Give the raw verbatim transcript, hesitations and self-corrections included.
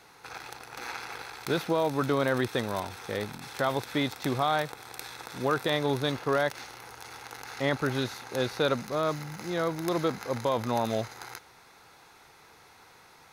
This weld, we're doing everything wrong, okay? Travel speed's too high, work angle's incorrect, amperage is, is set up, uh, you know, a little bit above normal.